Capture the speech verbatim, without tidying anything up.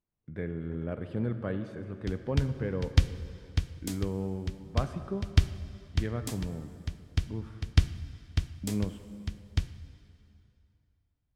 de la región del país es lo que le ponen, pero lo básico lleva como uf, unos